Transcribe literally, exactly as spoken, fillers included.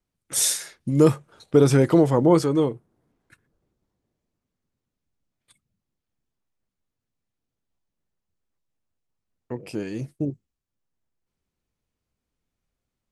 No, pero se ve como famoso, ¿no? Ok.